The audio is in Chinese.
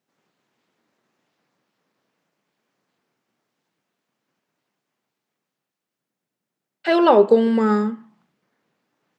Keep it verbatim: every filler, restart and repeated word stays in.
她有老公吗？